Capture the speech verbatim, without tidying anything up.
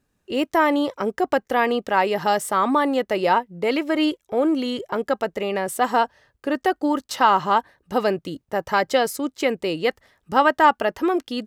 एतानि अङ्कपत्राणि प्रायः सामान्यतया डेलिवरी ओन्ली अङ्कपत्रेण सह कृतकूर्च्छाः भवन्ति, तथा च सूच्यन्ते यत् भवता प्रथमं कीदृशं